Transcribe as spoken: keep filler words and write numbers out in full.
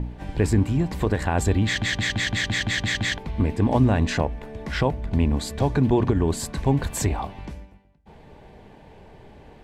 Präsentiert von der Käserist mit dem Online-Shop shop Bindestrich toggenburgerlust punkt c h.